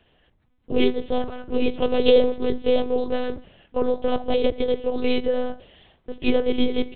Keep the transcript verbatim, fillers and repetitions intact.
Oui, c'est ça, voilà. Oui, il travaillait, on pouvait le faire, bon, ben, pendant longtemps après, il a tiré sur lui, de, parce qu'il avait les, les